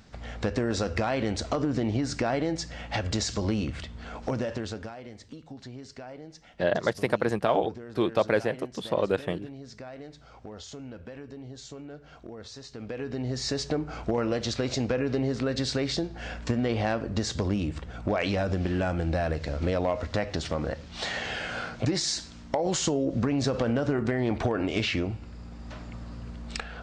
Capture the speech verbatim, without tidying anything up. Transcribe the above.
that there is a guidance other than his guidance have disbelieved, or that there's a guidance equal to his guidance. É, mas tu tem que apresentar ou tu, tu apresenta ou tu só defende? Or a sunnah better than his sunnah, or a system better than his system, or a legislation better than his legislation, then they have disbelieved. Wa'iyadhu billah min dhalika. May Allah protect us from that. This also brings up another very important issue.